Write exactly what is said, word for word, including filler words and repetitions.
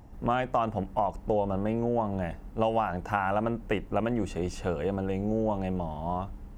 ไม่ตอนผมออกตัวมันไม่ง่วงไงระหว่างทางแล้วมันติดแล้วมันอยู่เฉยๆมันเลยง่วงไงหมอ